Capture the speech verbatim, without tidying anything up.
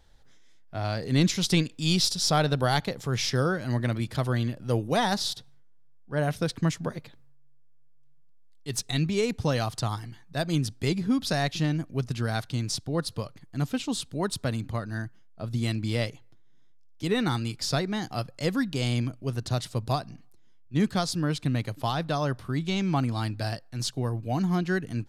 Uh, an interesting east side of the bracket for sure, and we're going to be covering the West right after this commercial break. It's N B A playoff time. That means big hoops action with the DraftKings Sportsbook, an official sports betting partner of the N B A. Get in on the excitement of every game with a touch of a button. New customers can make a five dollars pregame moneyline bet and score one hundred